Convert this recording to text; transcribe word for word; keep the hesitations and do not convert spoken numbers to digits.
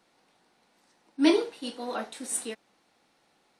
Many people are too scared